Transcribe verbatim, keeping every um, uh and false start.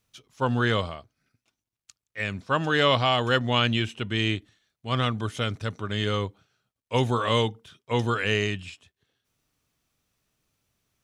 from Rioja. And from Rioja, red wine used to be one hundred percent Tempranillo, over-oaked, over-aged.